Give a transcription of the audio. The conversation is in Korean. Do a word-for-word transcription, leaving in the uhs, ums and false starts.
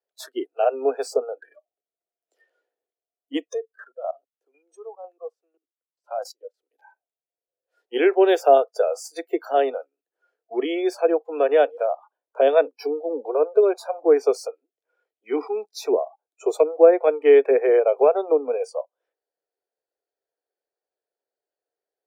측이 난무했었는데요. 이때 그가 등주로 간 것은 사실이었습니다. 일본의 사학자 스즈키 카이는 우리 사료뿐만이 아니라 다양한 중국 문헌 등을 참고해서 쓴 유흥치와 조선과의 관계에 대해라고 하는 논문에서